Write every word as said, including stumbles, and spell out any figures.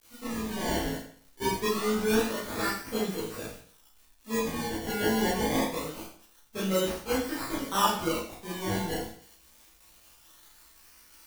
The most interesting object